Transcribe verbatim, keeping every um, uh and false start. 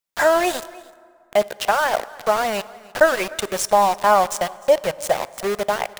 Hurry! And the child, crying, hurried to the small house and hid himself through the night.